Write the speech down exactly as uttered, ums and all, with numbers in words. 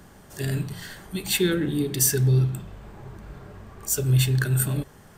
Then make sure you disable submission confirm.